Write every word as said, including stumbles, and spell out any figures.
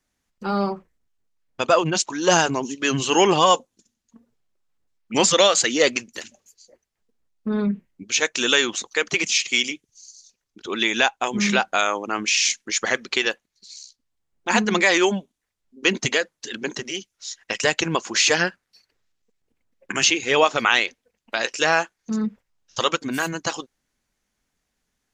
اه. فبقوا الناس كلها نظ- بينظروا لها نظرة سيئة جدا امم. بشكل لا يوصف. كانت بتيجي تشتكي لي، بتقول لي لا او مش امم. لا، وانا مش مش بحب كده. لحد ما امم. جه يوم، بنت جت، البنت دي قالت لها كلمة في وشها، ماشي، هي واقفة معايا، فقالت لها، امم. طلبت منها ان تاخد